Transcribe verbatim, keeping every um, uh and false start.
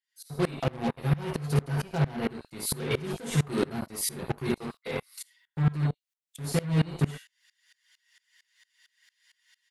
すごい、あの、選ばれた人だけがなれるっていう、すごいエリート職なんですよね、僕にとって。本当に、女性のエリート